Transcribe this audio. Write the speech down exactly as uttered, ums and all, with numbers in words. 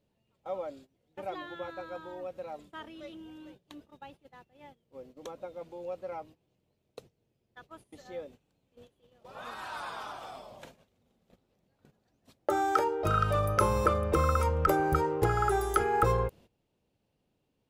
Awan, drum, gumatang ka buong nga drum. Sariling improvise ko dato yan. Awan, gumatang ka buong nga drum. Tapos, pisyon. Pinisyon. Wow!